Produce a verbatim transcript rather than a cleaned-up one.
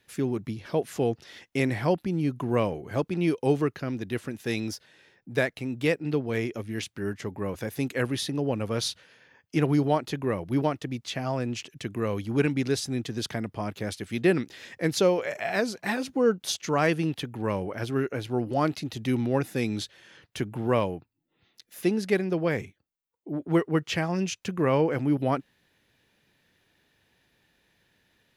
feel would be helpful in helping you grow, helping you overcome the different things that can get in the way of your spiritual growth. I think every single one of us, you know, we want to grow. We want to be challenged to grow. You wouldn't be listening to this kind of podcast if you didn't. And so as as we're striving to grow, as we're as we're wanting to do more things to grow, things get in the way. We're we're challenged to grow, and we want